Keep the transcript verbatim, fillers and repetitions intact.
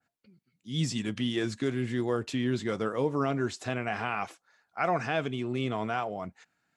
easy to be as good as you were two years ago. Their over-unders ten and a half. I don't have any lean on that one.